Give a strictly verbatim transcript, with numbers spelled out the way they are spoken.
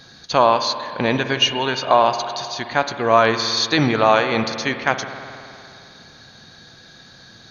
task, an individual is asked to categorize stimuli into two categories.